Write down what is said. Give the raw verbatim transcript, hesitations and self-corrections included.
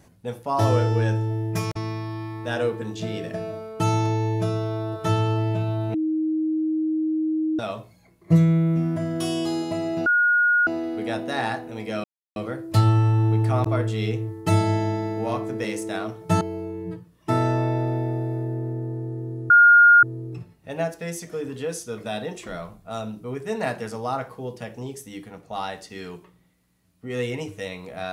then follow it with that open G there. So we got that, then we go over, we comp our G, walk the bass down, and that's basically the gist of that intro. Um, but within that, there's a lot of cool techniques that you can apply to really anything. Uh,